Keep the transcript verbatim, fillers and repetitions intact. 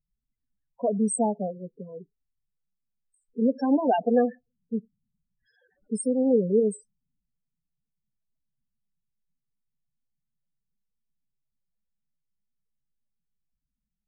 Kok bisa kayak gitu? Ini kamu nggak pernah disuruh nulis.